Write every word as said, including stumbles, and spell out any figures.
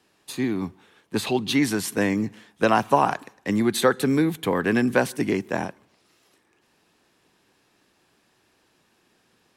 to this whole Jesus thing than I thought. And you would start to move toward and investigate that.